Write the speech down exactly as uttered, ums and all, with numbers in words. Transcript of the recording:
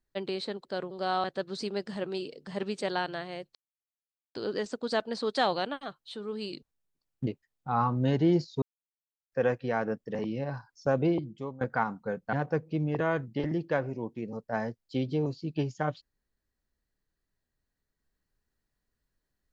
Presentation करूंगा, मतलब उसी में घर में घर भी चलाना है। तो ऐसा कुछ आपने सोचा होगा ना शुरू ही। जी। आ, मेरी शुरू तरह की आदत रही है, सभी जो मैं काम करता यहाँ तक कि मेरा डेली का भी रूटीन होता है, चीजें उसी के हिसाब से